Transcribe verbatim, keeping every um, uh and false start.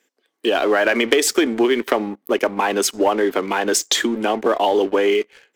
Yeah, right. I mean, basically moving from like a minus one or even minus two number all the way